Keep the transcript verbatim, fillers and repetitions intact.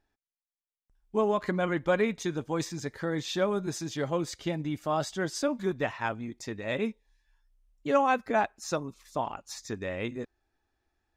Well, welcome everybody to the Voices of Courage show. This is your host, Ken D. Foster. It's so good to have you today. You know, I've got some thoughts today.